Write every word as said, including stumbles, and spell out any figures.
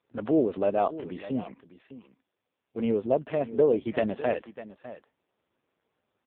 The bull was led out to be seen. When he was led past Billy, he bent his head.